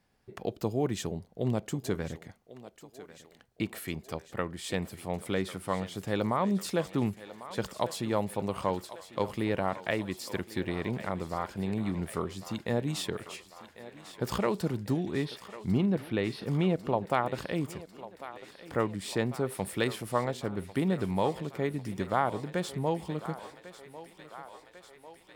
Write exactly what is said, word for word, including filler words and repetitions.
op de horizon om naartoe te werken. Ik vind dat producenten van vleesvervangers het helemaal niet slecht doen, zegt Adse-Jan van der Goot, hoogleraar eiwitstructurering aan de Wageningen University and Research. Het grotere doel is minder vlees en meer plantaardig eten. Producenten van vleesvervangers hebben binnen de mogelijkheden die er waren de best mogelijke